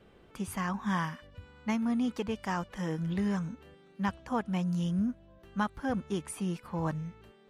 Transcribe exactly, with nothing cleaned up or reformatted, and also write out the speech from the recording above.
ที่สาวห้าในมื้อนี้จะได้กล่าวถึงเรื่องนักโทษแม่หญิงมาเพิ่มอีกสี่คน